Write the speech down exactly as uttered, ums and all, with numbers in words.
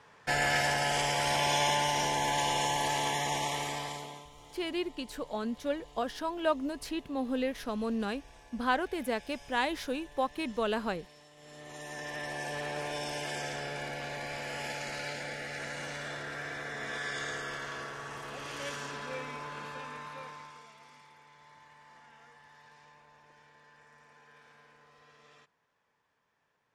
চেরির কিছু অঞ্চল অসংলগ্ন ছিটমহলের সমন্বয়, ভারতে যাকে প্রায়শই পকেট বলা হয়।